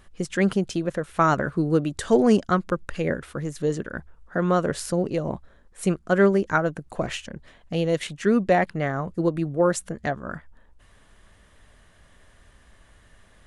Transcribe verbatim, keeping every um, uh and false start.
His drinking tea with her father, who would be totally unprepared for his visitor. Her mother, so ill, seemed utterly out of the question, and yet if she drew back now, it would be worse than ever.